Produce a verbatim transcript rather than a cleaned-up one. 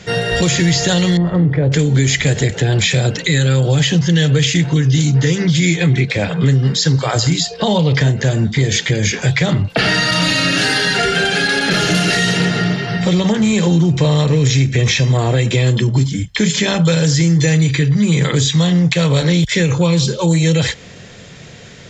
خۆشەویستانم ئەم کاتە و گەشت کاتێکتان شاد. ئێرە واشنگتنە بەشی کوردی دەنگی ئەمریکا. من سمکو عزیز هەواڵەکانتان پێشکەش ئەەکەم. پەرلەمانی ئەوروپا ڕۆژی پێنجشەممە ڕایگەیاند و گوتی تورکیا بە زیندانیکردنی عوسمان کاڤالەی خێرخواز ئەوەی ڕەخ